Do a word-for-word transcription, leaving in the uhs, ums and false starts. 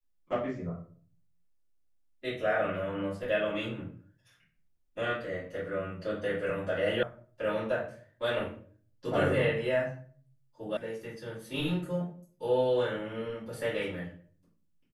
La piscina. Sí, claro, no, no sería lo mismo. Bueno, te, te pregunto, te preguntaría yo, pregunta, bueno, ¿tú A ver. preferirías jugar PlayStation cinco o en un P C gamer?